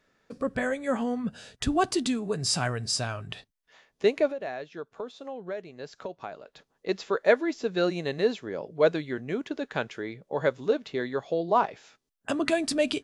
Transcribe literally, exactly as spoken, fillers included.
preparing your home to what to do when sirens sound. Think of it as your personal readiness co-pilot. It's for every civilian in Israel, whether you're new to the country or have lived here your whole life. And we're going to make it